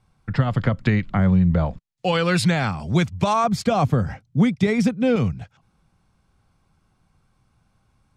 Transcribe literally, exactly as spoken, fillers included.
A traffic update, Eileen Bell. Oilers Now with Bob Stauffer. Weekdays at noon